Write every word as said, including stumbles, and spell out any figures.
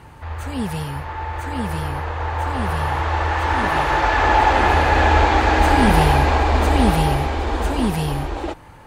Preview, preview, preview, preview, preview, preview, preview, preview.